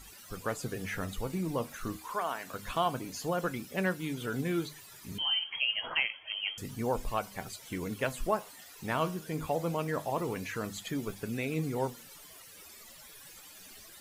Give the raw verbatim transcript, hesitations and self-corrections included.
Progressive Insurance. Whether you love true crime or comedy, celebrity interviews or news, your podcast queue. And guess what? Now you can call them on your auto insurance too with the name your